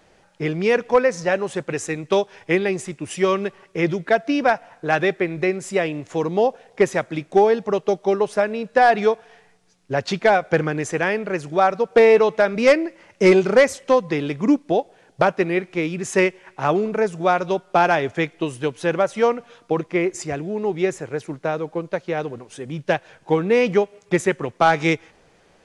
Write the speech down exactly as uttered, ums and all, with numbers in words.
El miércoles ya no se presentó en la institución educativa. La dependencia informó que se aplicó el protocolo sanitario. La chica permanecerá en resguardo, pero también el resto del grupo va a tener que irse a un resguardo para efectos de observación, porque si alguno hubiese resultado contagiado, bueno, se evita con ello que se propague